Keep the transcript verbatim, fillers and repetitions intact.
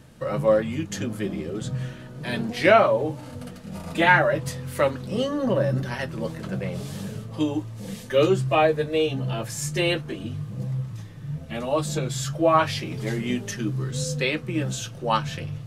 of our YouTube videos, and Joe Garrett from England, I had to look at the name, who goes by the name of Stampy and also Squashy. They're YouTubers, Stampy and Squashy.